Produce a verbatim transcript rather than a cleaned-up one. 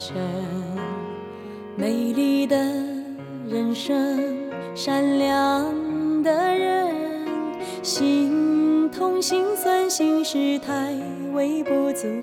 生，美丽的人生，善良的人，心痛心酸心事太微不足